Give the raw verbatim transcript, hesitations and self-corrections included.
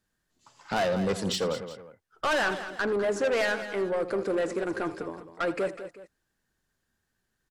Hi, I'm Nathan Schiller. Hola, I'm Inez Berea, and welcome to Let's Get Uncomfortable. Our guest